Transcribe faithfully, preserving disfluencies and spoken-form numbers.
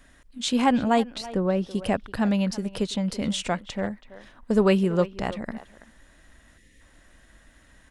She hadn't liked the way he kept coming into the kitchen to instruct her, or the way he looked at her.